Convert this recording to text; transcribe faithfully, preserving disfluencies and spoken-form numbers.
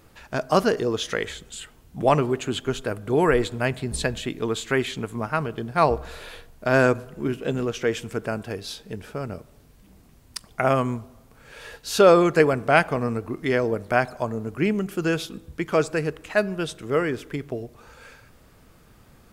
Uh, other illustrations, one of which was Gustave Doré's nineteenth century illustration of Muhammad in hell, uh, was an illustration for Dante's Inferno. Um, so they went back on an, Yale went back on an agreement for this because they had canvassed various people